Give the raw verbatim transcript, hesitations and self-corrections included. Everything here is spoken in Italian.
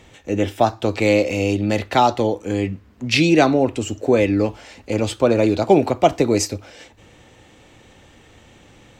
eh, del fatto che eh, il mercato eh, gira molto su quello e lo spoiler aiuta. Comunque, a parte questo,